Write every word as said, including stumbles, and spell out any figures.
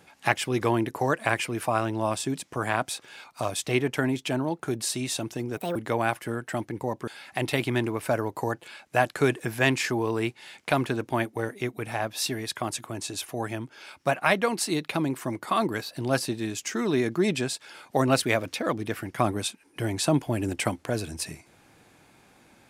actually going to court, actually filing lawsuits. Perhaps uh, state attorneys general could see something that they would go after Trump Incorporated and take him into a federal court. That could eventually come to the point where it would have serious consequences for him. But I don't see it coming from Congress unless it is truly egregious or unless we have a terribly different Congress during some point in the Trump presidency.